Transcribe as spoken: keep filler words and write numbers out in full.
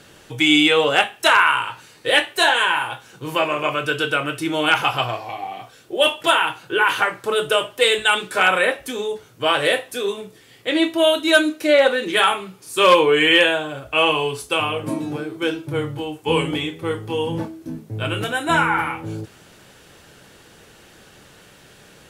Violetta! Etta! Vava vava da da da Timo ha Woppa! La prodotte nam caretu varetu e mi podium Kevin Jam. So yeah, oh star red purple for me purple. Na na na na na.